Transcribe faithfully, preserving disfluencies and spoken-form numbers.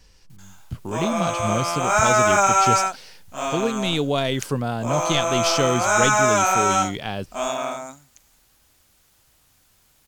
pretty much most of it positive, but just pulling me away from uh, knocking out these shows regularly for you as...